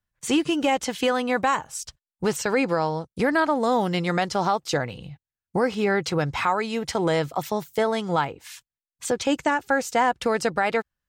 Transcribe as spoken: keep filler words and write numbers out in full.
so you can get to feeling your best. With Cerebral, you're not alone in your mental health journey. We're here to empower you to live a fulfilling life. So take that first step towards a brighter